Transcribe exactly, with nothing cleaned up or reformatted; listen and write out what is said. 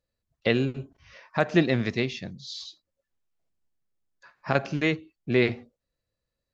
ال هات لي الانفيتيشنز. هات لي ليه